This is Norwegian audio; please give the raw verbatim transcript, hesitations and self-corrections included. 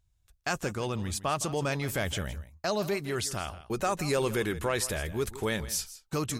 Ethical and responsible manufacturing. Elevate your style without the elevated price tag with Quince. Go to